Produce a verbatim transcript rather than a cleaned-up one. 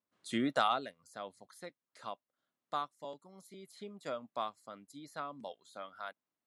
主打零售服飾及百貨公司簽賬百分之三無上限